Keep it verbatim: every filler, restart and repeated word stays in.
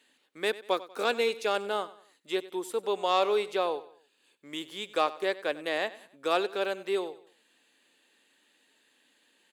में पक्का नेईं चाह्न्नां जे तुस बमार होई जाओ। मिगी गाह्कै कन्नै गल्ल करन देओ।